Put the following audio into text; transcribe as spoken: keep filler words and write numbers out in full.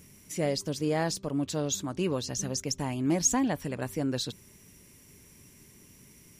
Estos días por muchos motivos. Ya sabes que está inmersa en la celebración de sus